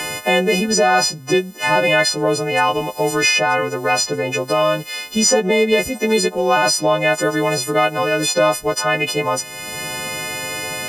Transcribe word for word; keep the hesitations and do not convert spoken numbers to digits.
And he was asked, did having Axl Rose on the album overshadow the rest of Angel Dawn? He said, maybe. I think the music will last long after everyone has forgotten all the other stuff. What time it came on.